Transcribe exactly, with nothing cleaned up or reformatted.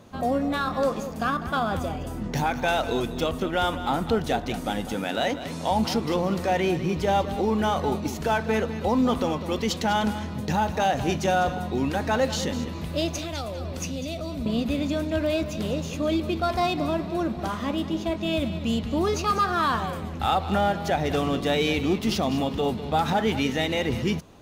ওড়না ও স্কার্ফ পাওয়া যায়। ঢাকা ও চট্টগ্রাম আন্তর্জাতিক বাণিজ্য মেলায় অংশগ্রহণকারী হিজাব, ওড়না ও স্কার্ফের অন্যতম প্রতিষ্ঠান ঢাকা হিজাব ওড়না কালেকশন। এছাড়াও ছেলে ও মেয়েদের জন্য রয়েছে শৈল্পিকতায় ভরপুর বাহারি টি শার্টের বিপুল সমাহার। আপনার চাহিদা অনুযায়ী রুচিসম্মত বাহারি ডিজাইনের হিজাব